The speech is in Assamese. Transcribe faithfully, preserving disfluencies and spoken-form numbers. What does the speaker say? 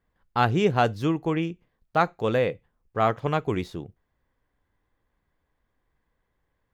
আহি হাতযোৰ কৰি তাক কলে প্ৰাৰ্থনা কৰিছোঁ